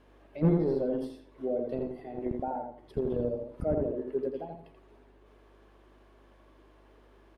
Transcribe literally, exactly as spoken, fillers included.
Any results were then handed back through the kernel to the client.